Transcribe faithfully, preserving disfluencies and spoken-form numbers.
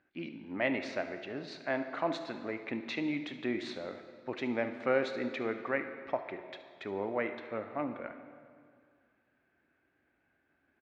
eaten many savages, and constantly continued to do so, putting them first into a great pocket to await her hunger.